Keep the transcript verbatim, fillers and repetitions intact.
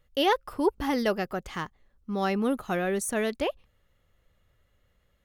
এয়া খুব ভাল লগা কথা! মই মোৰ ঘৰৰ ওচৰতে